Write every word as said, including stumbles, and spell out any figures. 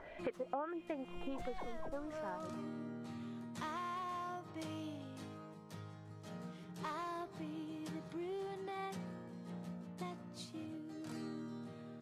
It's the only thing to keep us from suicide. I'll be, I'll be the brunette that you